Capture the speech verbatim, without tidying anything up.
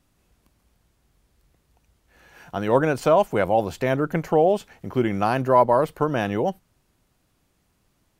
On the organ itself, we have all the standard controls, including nine drawbars per manual.